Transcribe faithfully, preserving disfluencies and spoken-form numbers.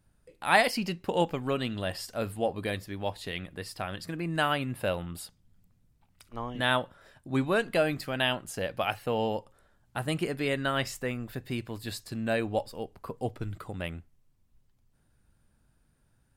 I actually did put up a running list of what we're going to be watching this time. It's going to be nine films. Nine. Now, we weren't going to announce it, but I thought, I think it'd be a nice thing for people just to know what's up, up and coming.